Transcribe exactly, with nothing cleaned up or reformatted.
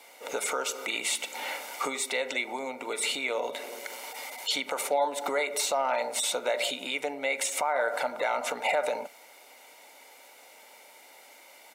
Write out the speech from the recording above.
the first beast, whose deadly wound was healed. He performs great signs so that he even makes fire come down from heaven